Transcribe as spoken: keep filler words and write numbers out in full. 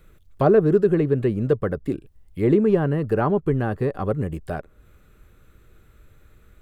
பல விருதுகளை வென்ற இந்தப் படத்தில் எளிமையான கிராமப் பெண்ணாக அவர் நடித்தார்.